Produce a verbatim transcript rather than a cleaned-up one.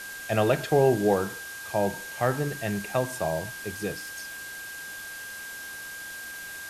An electoral ward called Harven en Kelsal exists.